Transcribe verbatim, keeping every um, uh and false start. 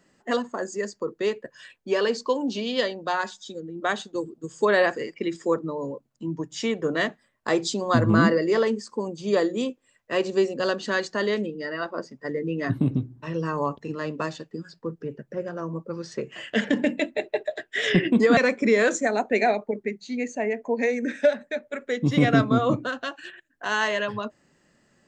ela fazia as porpetas e ela escondia embaixo, tinha, embaixo do, do forno, era aquele forno embutido, né? Aí tinha um armário uhum. ali, ela escondia ali, aí de vez em quando ela me chamava de italianinha, né? Ela falava assim, italianinha, vai lá, ó, tem lá embaixo, tem umas porpetas, pega lá uma para você. E eu era criança e ela pegava a porpetinha e saía correndo, a porpetinha na mão. Ah, era uma